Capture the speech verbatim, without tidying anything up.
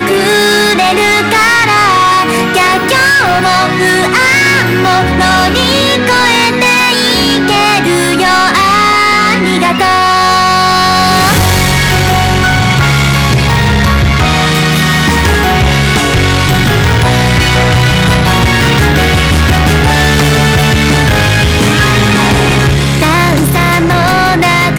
段差の中